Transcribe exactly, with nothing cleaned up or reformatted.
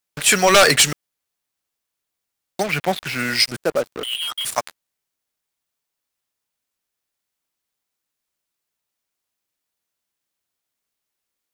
actuellement là et que je me... je pense que je, je me tabasse. Je frappe.